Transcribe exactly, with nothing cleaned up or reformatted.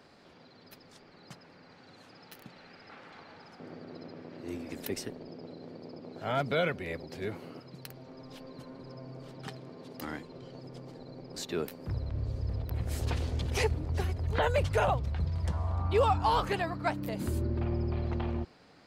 You think you can fix it? I better be able to. All right. Let's do it. God, let me go! You are all gonna regret this!